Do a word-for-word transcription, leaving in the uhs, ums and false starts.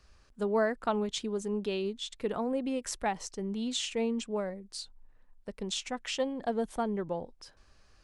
The work on which he was engaged could only be expressed in these strange words: the construction of a thunderbolt.